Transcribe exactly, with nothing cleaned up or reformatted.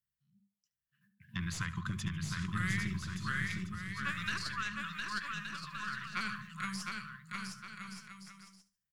And the cycle continues. Right, right, right. That's what I, that's what I, that's what I,